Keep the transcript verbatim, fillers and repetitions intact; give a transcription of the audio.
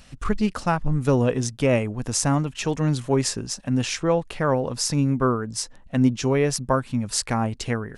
Pretty Clapham Villa is gay with the sound of children's voices and the shrill carol of singing birds and the joyous barking of Skye terriers.